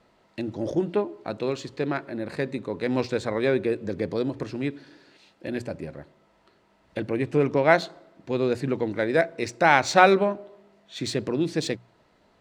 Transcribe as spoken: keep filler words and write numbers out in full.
en conjunto a todo el sistema energético que hemos desarrollado y que, del que podemos presumir en esta tierra. El proyecto del Cogas, puedo decirlo con claridad, está a salvo si se produce ese